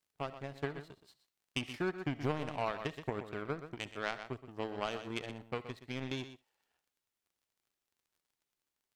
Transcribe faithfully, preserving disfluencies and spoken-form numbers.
podcast services. Be sure to join our Discord server to interact with the lively and focused community